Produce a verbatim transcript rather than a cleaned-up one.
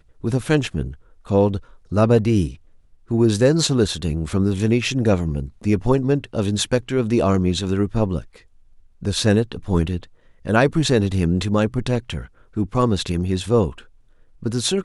with a Frenchman called Labadie, who was then soliciting from the Venetian government the appointment of Inspector of the Armies of the Republic. The Senate appointed, and I presented him to my protector, who promised him his vote. But the